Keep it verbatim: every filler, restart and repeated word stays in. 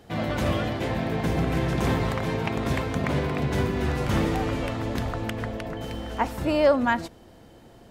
I feel much